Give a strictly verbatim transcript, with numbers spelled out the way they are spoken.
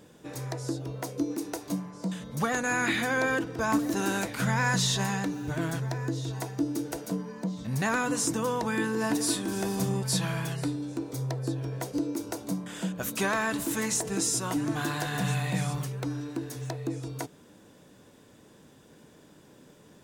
When I heard about the crash and burn, and now there's nowhere left to turn, I've got to face this on my own.